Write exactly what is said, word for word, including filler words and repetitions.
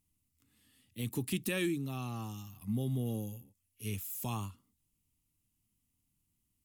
E ko kite au i ngā momo e whā.